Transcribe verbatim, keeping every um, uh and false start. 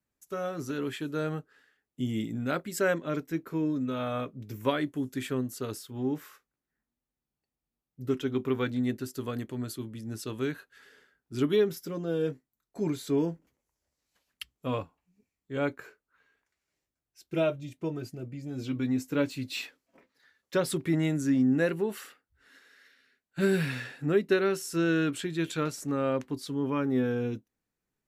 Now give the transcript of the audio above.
zero siedem i napisałem artykuł na dwa i pół tysiąca słów, do czego prowadzi nietestowanie pomysłów biznesowych. Zrobiłem stronę kursu, o, jak sprawdzić pomysł na biznes, żeby nie stracić czasu, pieniędzy i nerwów. No i teraz przyjdzie czas na podsumowanie